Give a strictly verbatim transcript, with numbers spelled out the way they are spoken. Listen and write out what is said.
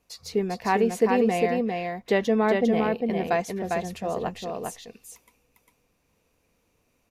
to Makati, to Makati City, Mayor, City Mayor Jejomar Benet in the vice presidential elections. elections.